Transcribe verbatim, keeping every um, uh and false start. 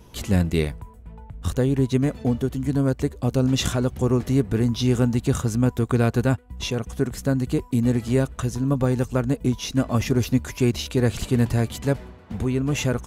kilandi. Xitoy rejimi o'n to'rtinchi navbatlik atalmish xalq qurultiyi birinchi yig'indagi xizmat dokumentida Sharq Turkistondagi energiya qazilma boyliqlarini echishni oshirishni kuchaytirish kerakligini ta'kidlab, bu yilmi Sharq